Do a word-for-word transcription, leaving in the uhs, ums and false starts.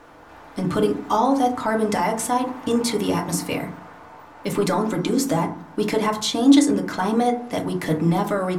and putting all that carbon dioxide into the atmosphere. If we don't reduce that, we could have changes in the climate that we could never recover.